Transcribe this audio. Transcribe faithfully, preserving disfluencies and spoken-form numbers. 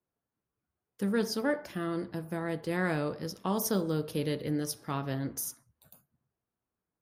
The resort town of Varadero is also located in this province.